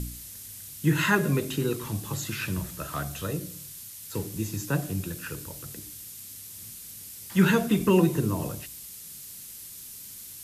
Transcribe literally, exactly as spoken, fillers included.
You have the material composition of the hard drive. So this is the intellectual property. You have people with the knowledge.